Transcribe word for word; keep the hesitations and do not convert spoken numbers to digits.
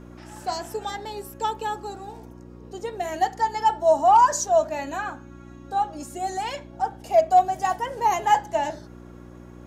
सासू माँ मैं इसका क्या करूँ? तुझे मेहनत करने का बहुत शौक है ना, तो अब इसे ले और खेतों में जाकर मेहनत कर।